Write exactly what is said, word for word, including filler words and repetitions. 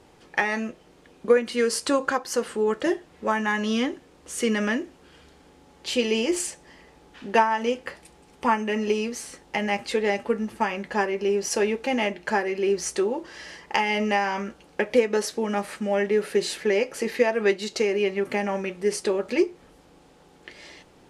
and going to use two cups of water, one onion, cinnamon, chilies, garlic, pandan leaves, and actually I couldn't find curry leaves, so you can add curry leaves too, and um, a tablespoon of Maldive fish flakes. If you are a vegetarian, you can omit this totally.